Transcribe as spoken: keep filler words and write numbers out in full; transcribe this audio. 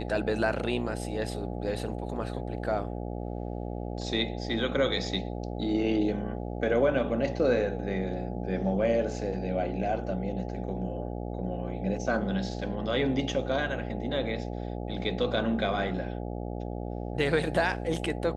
Y tal vez las rimas y eso debe ser un poco más complicado. Sí, sí, yo creo que sí. Y, pero bueno, con esto de, de, de moverse, de bailar, también estoy como, como ingresando en ese mundo. Hay un dicho acá en Argentina que es: el que toca nunca baila. De verdad, el que toca